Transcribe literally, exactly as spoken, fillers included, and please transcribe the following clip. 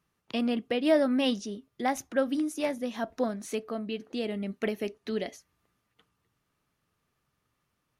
En el período Meiji, las provincias de Japón se convirtieron en prefecturas.